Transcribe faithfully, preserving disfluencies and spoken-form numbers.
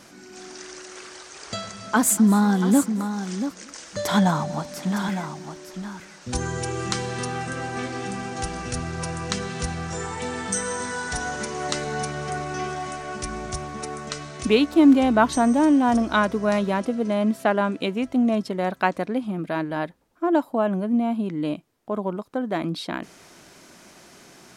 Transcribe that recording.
Asma'lık talavatlar. Beýkemde başlandanlaryň ady we ýady bilen salam ezi dinleýijiler, gaderli hemranlar. Hala hwalyňyz nähilli? Gurgurlukdyr da inşallah.